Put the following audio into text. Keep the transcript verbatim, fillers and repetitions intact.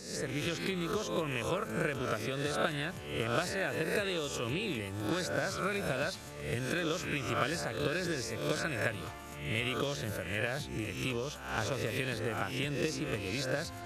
servicios clínicos con mejor reputación de España en base a cerca de ocho mil encuestas realizadas entre los principales actores del sector sanitario: médicos, enfermeras, directivos, asociaciones de pacientes y periodistas,